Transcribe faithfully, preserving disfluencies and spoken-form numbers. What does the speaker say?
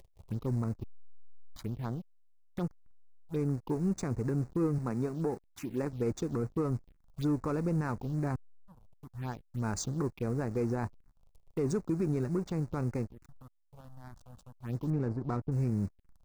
tấn công mang chiến thắng. Trong bên cũng chẳng thể đơn phương mà nhượng bộ chịu lép vế trước đối phương, dù có lẽ bên nào cũng đang hại mà xung đột kéo dài gây ra. Để giúp quý vị nhìn lại bức tranh toàn cảnh của Nga cũng như là dự báo tình hình